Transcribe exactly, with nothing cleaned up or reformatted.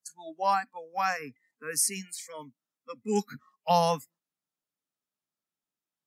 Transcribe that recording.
will wipe away those sins from the book of